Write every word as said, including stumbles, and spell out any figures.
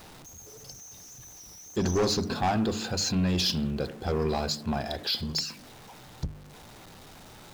It was a kind of fascination that paralyzed my actions.